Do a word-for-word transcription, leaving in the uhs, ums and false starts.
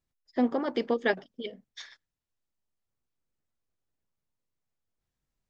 Son como tipo franquicia.